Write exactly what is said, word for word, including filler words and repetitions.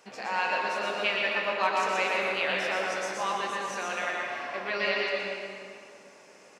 Uh, that was located a couple blocks away from here, so I was a small business owner. It really